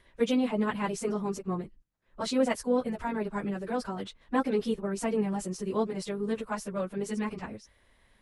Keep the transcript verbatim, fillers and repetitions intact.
Virginia had not had a single homesick moment. While she was at school in the primary department of the girls' college, Malcolm and Keith were reciting their lessons to the old minister who lived across the road from Missus McIntyre's.